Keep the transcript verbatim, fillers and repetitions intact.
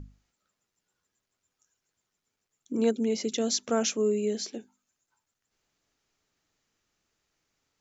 Нет, мне сейчас спрашиваю, если.